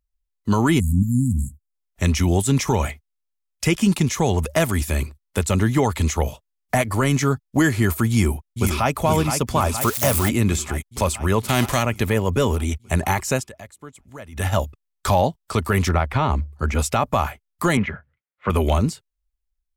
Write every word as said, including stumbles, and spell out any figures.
Maria and Jules and Troy, taking control of everything that's under your control. At Grainger, we're here for you with high-quality high supplies high for every industry, plus real-time product availability and access to experts ready to help. Call, click Grainger dot com, or just stop by. Grainger, for the ones